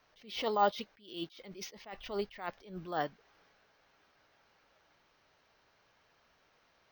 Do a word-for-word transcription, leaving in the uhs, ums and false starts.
physiologic pH and is effectually trapped in blood.